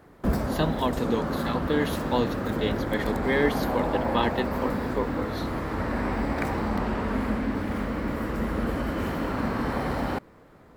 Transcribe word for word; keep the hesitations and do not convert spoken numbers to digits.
Some Orthodox psalters also contain special prayers for the departed for the purpose.